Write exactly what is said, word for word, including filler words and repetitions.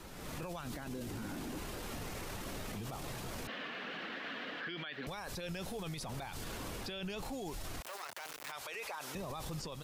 ระหว่างการเดินทางหรือเปล่าคือหมายถึงว่าเจอเนื้อคู่มันมีสองแบบเจอเนื้อคู่ระหว่างการทางไปด้วยกันนึกออกว่าคนโสด